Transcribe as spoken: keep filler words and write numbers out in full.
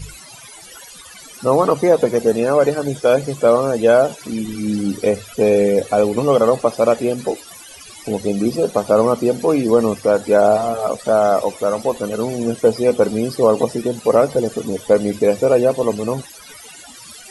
No, bueno, fíjate que tenía varias amistades que estaban allá y este, algunos lograron pasar a tiempo, como quien dice, pasaron a tiempo y bueno, o sea, ya, o sea, optaron por tener una especie de permiso o algo así temporal que les permi- permitiera estar allá por lo menos